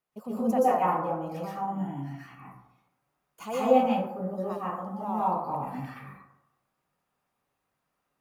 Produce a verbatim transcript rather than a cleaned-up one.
คุณผู้จัดการยังไม่ได้เข้ามาค่ะถ้ายังไงคุณลูกค้าต้องรอก่อนนะคะ